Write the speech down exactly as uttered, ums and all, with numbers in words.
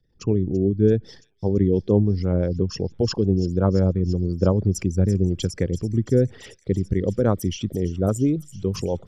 čuli v úvode, hovorí o tom, že došlo k poškodeniu zdravia v jednom z zdravotníckych zariadení v Českej republike, kedy pri operácii štítnej žľazy došlo k